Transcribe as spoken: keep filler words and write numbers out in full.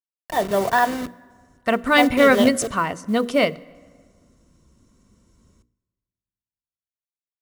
cả dầu ăn. Got a prime pair of mince pies, no kid.